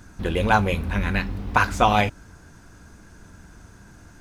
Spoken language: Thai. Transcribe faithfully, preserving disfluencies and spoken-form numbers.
เดี๋ยวเลี้ยงราเมงทั้งนั้นนะปากซอย